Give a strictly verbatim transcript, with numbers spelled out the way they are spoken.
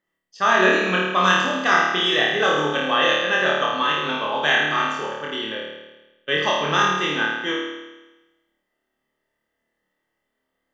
ใช่แล้วนี่มันประมาณช่วงกลางปีแหละที่เราดูกันไว้อะก็น่าจะแบบดอกไม้กำลังแบบว่าแบนบานสวยพอดีเลยเฮ้ยขอบคุณมากจริงๆอะคือ